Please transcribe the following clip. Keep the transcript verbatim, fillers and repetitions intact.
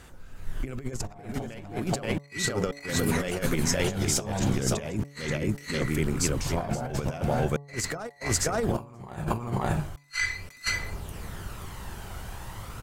You know, because we make, we make some of those, some of the mayhem and say, the songs of the day, day, you know, feeling, you know, calm over that, over this guy, this guy, one, one, one,